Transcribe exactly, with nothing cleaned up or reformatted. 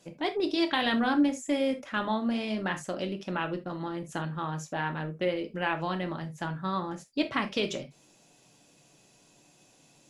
بعد میگه قلمرو مثل تمام مسائلی که مربوط به ما انسان هاست و مربوط به روان ما انسان هاست یه پکیجه.